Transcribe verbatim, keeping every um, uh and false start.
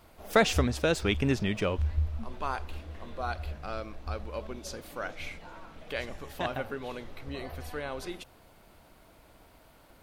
Fresh from his first week in his new job. I'm back, I'm back. Um, I, I wouldn't say fresh. Getting up at five every morning, commuting for three hours each.